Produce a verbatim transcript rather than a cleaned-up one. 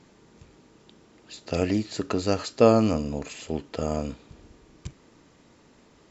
столица казахстана нурсултан